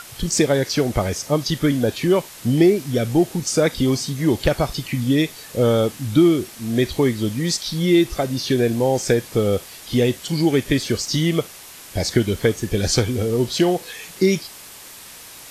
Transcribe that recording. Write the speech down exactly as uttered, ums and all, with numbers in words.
toutes ces réactions me paraissent un petit peu immatures, mais il y a beaucoup de ça qui est aussi dû au cas particulier euh, de Metro Exodus, qui est traditionnellement cette, euh, qui a toujours été sur Steam, parce que de fait c'était la seule euh, option, et